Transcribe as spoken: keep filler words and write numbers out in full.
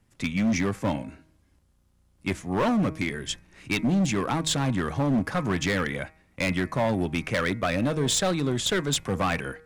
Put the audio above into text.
to use your phone. If roam appears, it means you're outside your home coverage area and your call will be carried by another cellular service provider.